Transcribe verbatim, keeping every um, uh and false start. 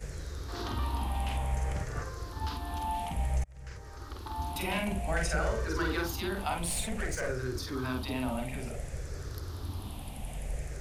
Dan Martell is my guest here. I'm super excited to have Dan on because